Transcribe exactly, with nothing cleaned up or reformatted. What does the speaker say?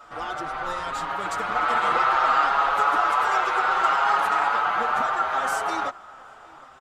Rodgers play action fakes down. Look at it.